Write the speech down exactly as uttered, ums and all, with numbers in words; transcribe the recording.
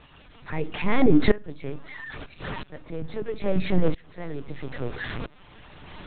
I can interpret it, but the interpretation is very difficult.